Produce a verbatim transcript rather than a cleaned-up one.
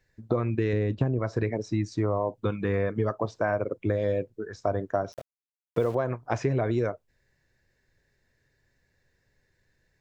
donde ya no iba a hacer ejercicio, donde me iba a costar leer, estar en casa. Pero bueno, así es la vida.